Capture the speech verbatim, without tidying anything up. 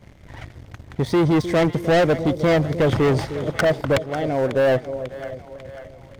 You see he's trying to fly, but he can't because he's attached to that line over there.